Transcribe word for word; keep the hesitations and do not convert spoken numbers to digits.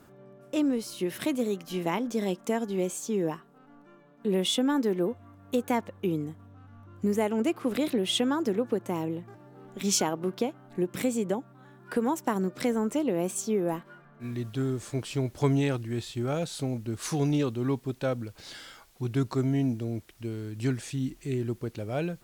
et Monsieur Frédéric Duval, directeur du S I E A. Le chemin de l'eau, étape un. Nous allons découvrir le chemin de l'eau potable. Richard Bouquet, le président, commence par nous présenter le S I E A. Les deux fonctions premières du S I E A sont de fournir de l'eau potable aux deux communes donc de Dieulefit et Le Poët-Laval,